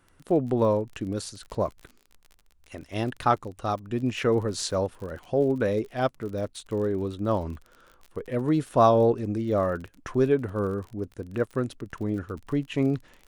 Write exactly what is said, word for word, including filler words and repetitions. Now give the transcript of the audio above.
full blow to Missus Cluck, and Aunt Cockletop didn't show herself for a whole day after that story was known, for every fowl in the yard twitted her with the difference between her preaching